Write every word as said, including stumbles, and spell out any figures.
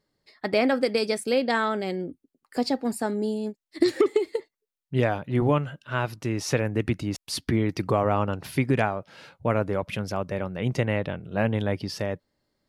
At the end of the day, just lay down and catch up on some memes. Yeah, you won't have the serendipity spirit to go around and figure out what are the options out there on the internet and learning, like you said.